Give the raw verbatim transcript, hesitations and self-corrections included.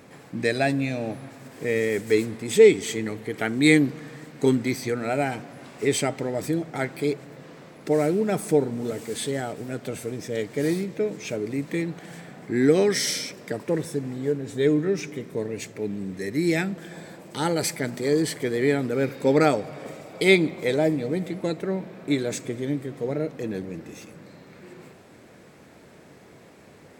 del año eh, veintiséis, sino que también condicionará esa aprobación a que por alguna fórmula que sea una transferencia de crédito se habiliten los catorce millones de euros que corresponderían a las cantidades que debieran de haber cobrado en el año veinticuatro y las que tienen que cobrar en el veinticinco.